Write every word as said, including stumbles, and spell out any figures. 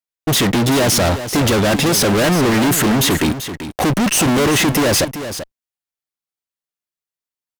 City जी आसा ती जगातली सगळ्यात व्हडली फिल्म सिटी, खूपच सुंदर अशी ती आसा।